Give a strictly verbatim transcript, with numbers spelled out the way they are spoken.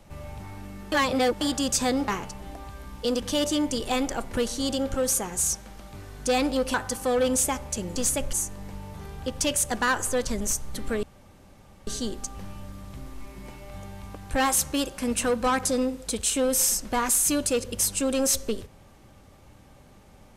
Liner P D turn bad, indicating the end of preheating process. Then you cut the following setting T six. It takes about thirty seconds to preheat. Press speed control button to choose best suited extruding speed.